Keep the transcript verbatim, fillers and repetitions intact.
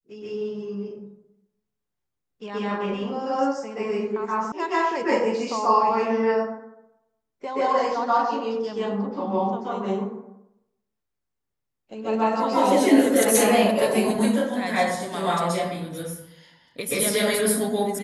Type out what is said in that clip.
e, e amêndoas, tem cachoeira de soja, tem um leite norte que é muito bom também. Tem mais eu tenho muita vontade de tomar um de amêndoas. Esse de amêndoas com couve